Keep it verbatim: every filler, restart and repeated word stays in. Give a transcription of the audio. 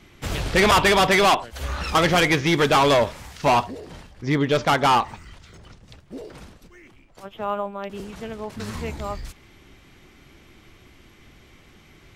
Take him out, take him out, take him out. I'm gonna try to get Zebra down low. Fuck. Zebra just got got. Watch out, Almighty. He's gonna go for the pickoff.